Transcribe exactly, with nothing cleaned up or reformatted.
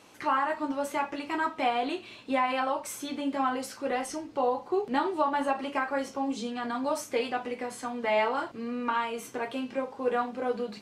clara quando você aplica na pele e aí ela oxida, então ela escurece um pouco. Não vou mais aplicar com a esponjinha, não gostei da aplicação dela, mas pra quem procura um produto